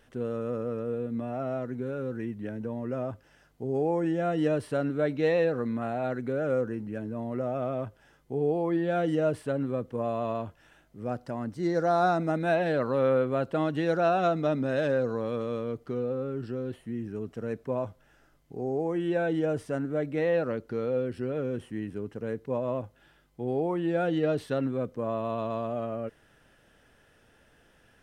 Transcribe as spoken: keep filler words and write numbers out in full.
Marguerite, viens donc là. Oh ya ya, ça ne va guère, Marguerite, viens donc là. Oh ya ya, ça ne va pas. Va-t'en dire à ma mère, va-t'en dire à ma mère que je suis au trépas. Oh ya ya, ça ne va guère, que je suis au trépas. Oh ya ya, ça ne va pas.